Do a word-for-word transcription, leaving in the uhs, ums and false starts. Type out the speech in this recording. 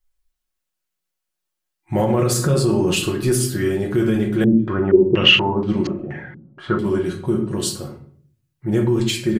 Мама рассказывала, что в детстве я никогда не клянчила, не выпрашивала игрушки. Все было легко и просто. Мне было четыре